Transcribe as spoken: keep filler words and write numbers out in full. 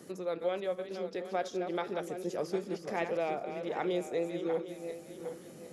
Und so, dann wollen die auch wirklich mit dir quatschen. Die machen das jetzt nicht aus Höflichkeit oder wie die Amis irgendwie so